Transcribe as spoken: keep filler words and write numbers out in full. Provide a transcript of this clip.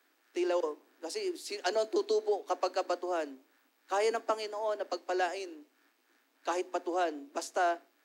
Tila, kasi ano ang tutubo kapag kabatuhan? Kaya ng Panginoon na pagpalain kahit batuhan. Basta